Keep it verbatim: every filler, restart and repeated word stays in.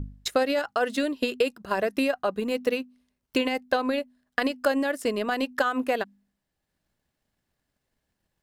ऐश्वर्या अर्जुन ही एक भारतीय अभिनेत्री. तिणें तमिळ आनी कन्नड सिनेमांनी काम केलां.